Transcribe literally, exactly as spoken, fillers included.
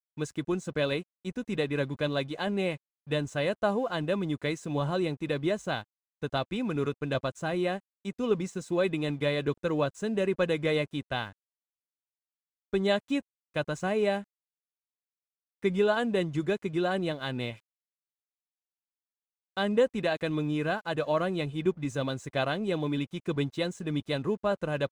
Meskipun sepele, itu tidak diragukan lagi aneh. Dan saya tahu Anda menyukai semua hal yang tidak biasa. Tetapi menurut pendapat saya, itu lebih sesuai dengan gaya dokter Watson daripada gaya kita. Penyakit, kata saya. Kegilaan dan juga kegilaan yang aneh. Anda tidak akan mengira ada orang yang hidup di zaman sekarang yang memiliki kebencian sedemikian rupa terhadap